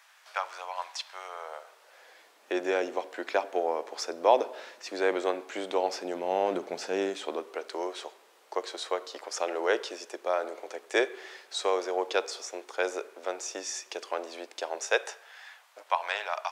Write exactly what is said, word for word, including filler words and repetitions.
J'espère vous avoir un petit peu euh, aidé à y voir plus clair pour, pour cette board. Si vous avez besoin de plus de renseignements, de conseils sur d'autres plateaux, sur quoi que ce soit qui concerne le W E C, n'hésitez pas à nous contacter, soit au zéro quatre soixante-treize vingt-six quatre-vingt-dix-huit quarante-sept ou par mail à